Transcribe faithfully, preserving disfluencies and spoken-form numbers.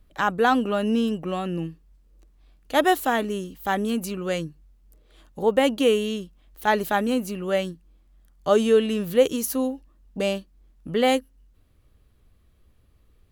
ablan glɔn ni glɔn nu kebe fali famie di lueng robe gei fali famie di lueng oyoli vle isu kpen blek